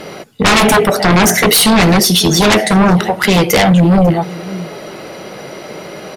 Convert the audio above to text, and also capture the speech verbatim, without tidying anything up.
L'arrêté portant l'inscription est notifié directement au propriétaire du monument.